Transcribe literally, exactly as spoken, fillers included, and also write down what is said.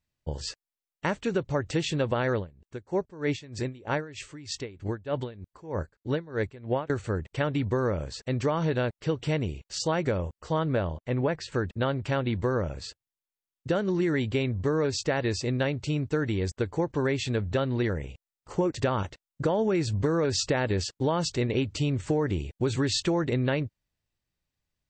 After the partition of Ireland, the corporations in the Irish Free State were Dublin, Cork, Limerick and Waterford county boroughs and Drogheda, Kilkenny, Sligo, Clonmel, and Wexford non-county boroughs. Dun Laoghaire gained borough status in nineteen thirty as the Corporation of Dun Laoghaire. Galway's borough status, lost in eighteen forty, was restored in nineteen